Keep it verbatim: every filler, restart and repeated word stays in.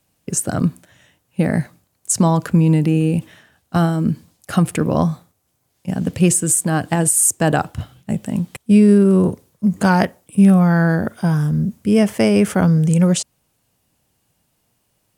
use them here. Small community, um, comfortable. Yeah, the pace is not as sped up, I think. You got your um, B F A from the University